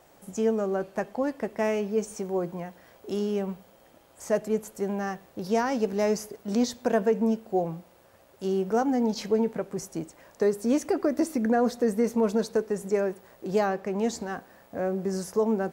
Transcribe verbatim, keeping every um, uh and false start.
сделала такой, какая есть сегодня. И, соответственно, я являюсь лишь проводником. И главное, ничего не пропустить. То есть есть какой-то сигнал, что здесь можно что-то сделать. Я, конечно, безусловно,